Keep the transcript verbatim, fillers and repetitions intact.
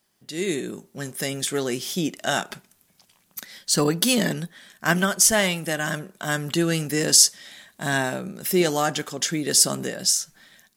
do when things really heat up. So again, I'm not saying that I'm I'm doing this um, theological treatise on this.